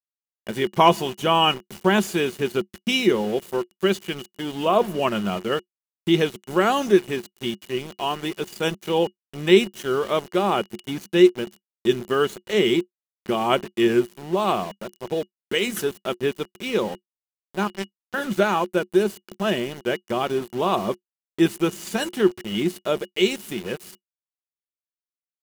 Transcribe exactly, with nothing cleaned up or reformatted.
As the Apostle John presses his appeal for Christians to love one another, he has grounded his teaching on the essential nature of God. The key statement in verse eight, God is love. That's the whole basis of his appeal. Now, it turns out that this claim that God is love is the centerpiece of atheists'